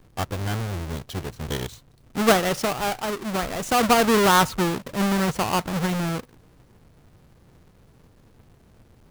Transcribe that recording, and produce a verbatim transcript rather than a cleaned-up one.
Oppenheimer, or we went two different days? Right, I saw I, I right I saw Barbie last week, and then I saw Oppenheimer